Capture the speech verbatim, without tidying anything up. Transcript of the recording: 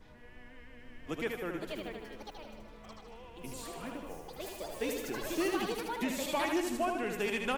Look at thirty-two. In spite of all, they still sinned. Despite his wonders, they did not